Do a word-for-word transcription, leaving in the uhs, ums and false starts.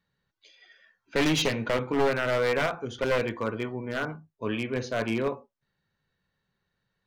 Felixen kalkuluen arabera, Euskal Herriko erdigunean Olibesario